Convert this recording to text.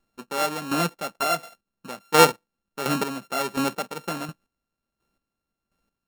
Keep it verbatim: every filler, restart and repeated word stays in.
que todavía no es capaz de hacer. Por ejemplo, me estaba diciendo esta persona